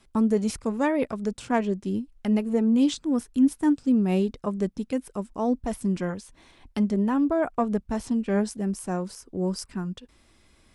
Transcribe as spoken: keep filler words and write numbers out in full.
On the discovery of the tragedy, an examination was instantly made of the tickets of all passengers, and the number of the passengers themselves was counted.